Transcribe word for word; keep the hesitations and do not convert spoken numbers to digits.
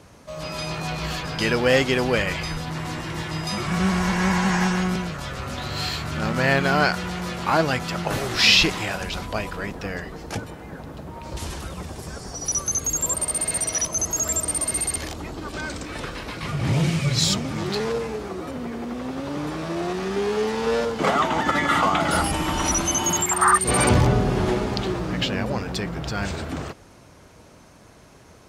Get away, get away. No, man, I, I like to... Oh, shit, yeah, there's a bike right there. Sweet. Now opening fire. Actually, I want to take the time to...